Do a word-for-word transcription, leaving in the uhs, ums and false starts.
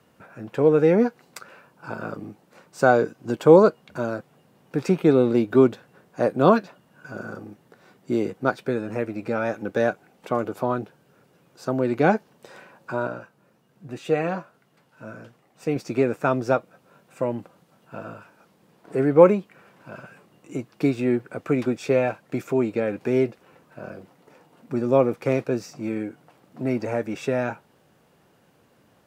and toilet area. Um, so the toilet, uh, particularly good at night. Um, yeah, much better than having to go out and about trying to find somewhere to go. Uh, the shower uh, seems to get a thumbs up from uh, everybody. Uh, it gives you a pretty good shower before you go to bed. Uh, with a lot of campers, you need to have your shower